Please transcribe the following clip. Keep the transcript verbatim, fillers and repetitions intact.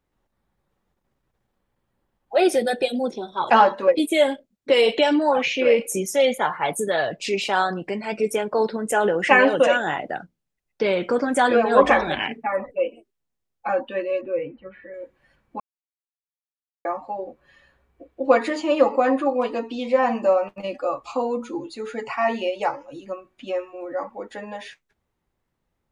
我也觉得边牧挺好啊，的，对，毕竟对边牧是对，几岁小孩子的智商，你跟他之间沟通交流是没有障三岁，碍的。对，沟通交流对，没有我感觉是障碍。三岁。啊，对对对，就是我之前有关注过一个 B 站的那个 P O 主，就是他也养了一个边牧，然后真的是